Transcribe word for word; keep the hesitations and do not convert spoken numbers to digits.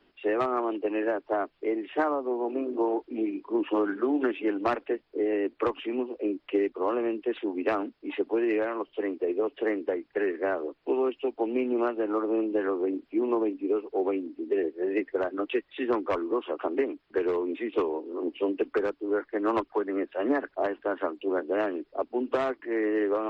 se van a mantener hasta el sábado, domingo, incluso el lunes y el martes eh, próximos, en que probablemente subirán y se puede llegar a los treinta y dos, treinta y tres grados. Todo esto con mínimas del orden de los veintiuno, veintidós o veintitrés. Es decir, que las noches sí son calurosas también, pero insisto, son temperaturas que no nos pueden extrañar a estas alturas del año. Apunta que van